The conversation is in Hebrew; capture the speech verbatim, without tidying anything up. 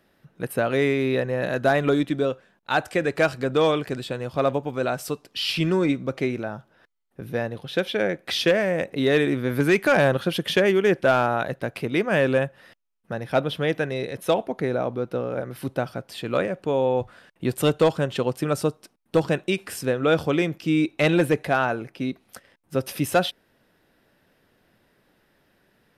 לצערי, אני עדיין לא יוטיובר עד כדי כך גדול, כדי שאני אוכל לבוא פה ולעשות שינוי בקהילה. ואני חושב שכשיהיה לי, וזה יקרה, אני חושב שכשיהיו לי את, ה, את הכלים האלה, ואני חד משמעית, אני אצור פה קהילה הרבה יותר מפותחת, שלא יהיה פה יוצרי תוכן שרוצים לעשות תוכן X, והם לא יכולים כי אין לזה קהל, כי זו תפיסה ש...